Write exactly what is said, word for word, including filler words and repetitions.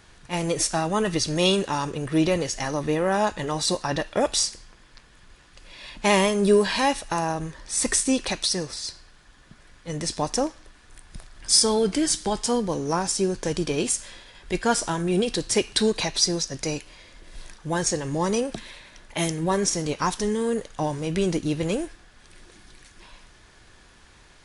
and it's uh, one of its main um, ingredient is aloe vera and also other herbs. And you have um, sixty capsules in this bottle. So this bottle will last you thirty days because um, you need to take two capsules a day, once in the morning and once in the afternoon or maybe in the evening.